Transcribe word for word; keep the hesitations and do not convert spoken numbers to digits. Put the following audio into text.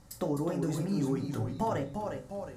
Estourou em dois mil e oito. Porém, porém, porém.